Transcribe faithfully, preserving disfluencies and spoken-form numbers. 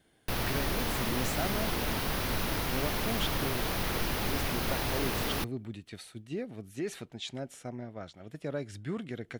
Границы не самое главное. Дело в том, что если так получится, что вы будете в суде, вот здесь вот начинается самое важное. Вот эти рейхсбюргеры, как